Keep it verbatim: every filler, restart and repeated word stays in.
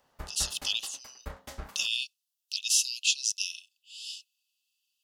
Ty jsi v tarifu D padesát šest D.